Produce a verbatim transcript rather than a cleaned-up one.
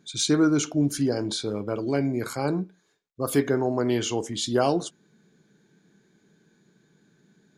La seva desconfiança vers l'ètnia Han va fer que nomenés oficials